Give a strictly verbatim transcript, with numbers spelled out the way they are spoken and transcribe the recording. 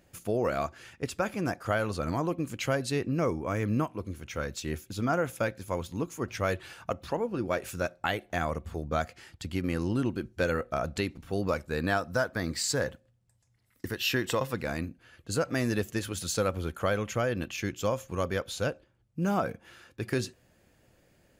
four hour, it's back in that cradle zone. Am I looking for trades here? No, I am not looking for trades here. As a matter of fact, if I was to look for a trade, I'd probably wait for that eight hour to pull back to give me a little bit better, uh, deeper pullback there. Now, that being said, if it shoots off again, does that mean that if this was to set up as a cradle trade and it shoots off, would I be upset? No, because